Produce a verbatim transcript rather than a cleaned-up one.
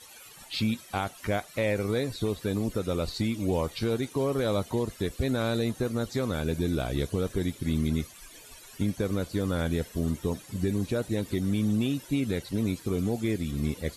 C H R, sostenuta dalla Sea-Watch, ricorre alla Corte Penale Internazionale dell'Aia, quella per i crimini internazionali appunto. Denunciati anche Minniti, l'ex ministro, e Mogherini, ex